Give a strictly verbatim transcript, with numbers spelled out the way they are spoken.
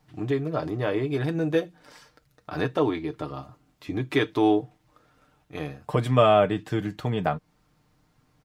문제 있는 거 아니냐 얘기를 했는데 안 했다고 얘기했다가 뒤늦게 또 예. 거짓말이 들통이 난